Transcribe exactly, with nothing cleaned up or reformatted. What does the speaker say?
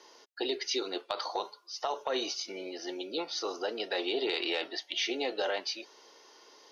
Коллективный подход стал поистине незаменим в создании доверия и обеспечении гарантий.